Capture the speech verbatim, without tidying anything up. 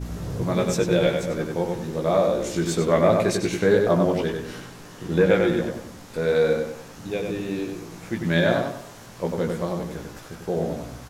comme à la Tzederet à l'époque, on dit voilà, je ce vin-là, qu'est-ce que je fais à manger? Les réveillons. Euh, il y a des fruits de mer, encore une fois avec un très bon